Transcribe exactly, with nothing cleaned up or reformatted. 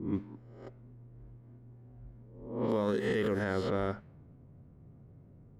well, they don't have uh,